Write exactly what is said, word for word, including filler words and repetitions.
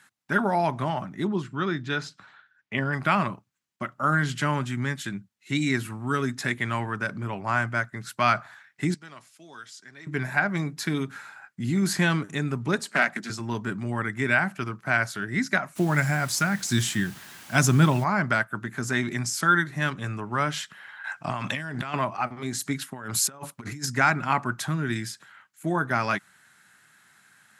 They were all gone. It was really just Aaron Donald. But Ernest Jones, you mentioned, he is really taking over that middle linebacking spot. He's been a force, and they've been having to use him in the blitz packages a little bit more to get after the passer. He's got four and a half sacks this year as a middle linebacker because they've inserted him in the rush. Um, Aaron Donald, I mean, speaks for himself, but he's gotten opportunities for a guy like